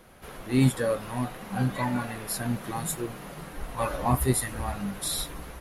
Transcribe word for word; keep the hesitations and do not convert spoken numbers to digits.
These are not uncommon in some classroom or office environments.